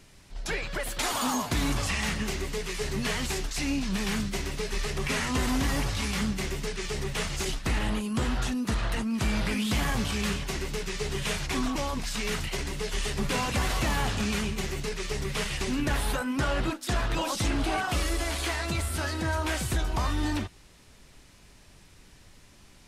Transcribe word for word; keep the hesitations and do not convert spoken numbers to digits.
눈빛에 날 스치는 강한 느낌, 시간이 멈춘 듯한 기분, 향기, 그 몸짓 더 가까이 낯선 널 붙잡고 싶어. 그대 향해 설명할 수 없는